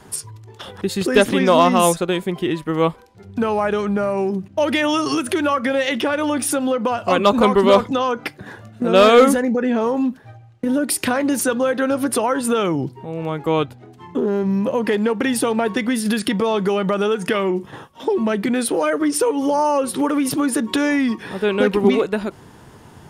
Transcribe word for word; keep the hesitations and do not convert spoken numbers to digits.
This is please, definitely please, not please. our house. I don't think it is, brother. No, I don't know. Okay, let's go knock on it. It kind of looks similar, but... All right, knock, knock on, brother. Knock, knock. No, Hello? Is anybody home? It looks kind of similar. I don't know if it's ours, though. Oh, my God. Um, okay, nobody's home. I think we should just keep it all going, brother. Let's go. Oh, my goodness. Why are we so lost? What are we supposed to do? I don't know, like, brother. We... What the heck?